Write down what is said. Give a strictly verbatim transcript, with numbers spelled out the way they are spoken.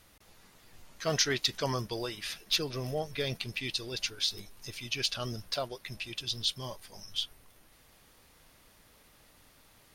Contrary to common belief, children won't gain computer literacy if you just hand them tablet computers and smartphones.